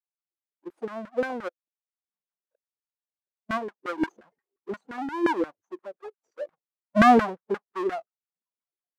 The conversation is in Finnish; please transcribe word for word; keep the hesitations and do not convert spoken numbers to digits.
Usumbualle maltinsa, jos vain haluat sitä katsoa. Mallit tuttuja